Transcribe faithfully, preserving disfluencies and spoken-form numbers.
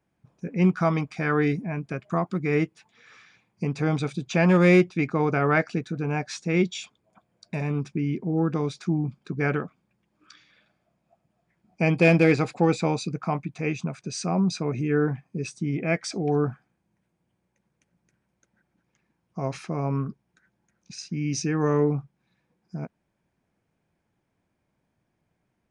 the incoming carry and that propagate. In terms of the generate, we go directly to the next stage and we O R those two together. And then there is of course also the computation of the sum. So here is the X O R of um, C zero uh,